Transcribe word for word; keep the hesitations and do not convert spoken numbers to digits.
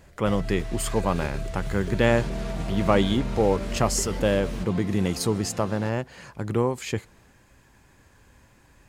klenoty uschované. Tak kde bývají po čas té doby, kdy nejsou vystavené a kdo všech